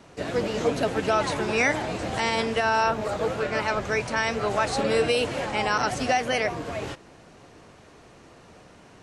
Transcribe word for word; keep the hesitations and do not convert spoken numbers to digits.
For the Hotel for Dogs premiere, and uh, hope we're gonna have a great time. Go watch the movie, and uh, I'll see you guys later.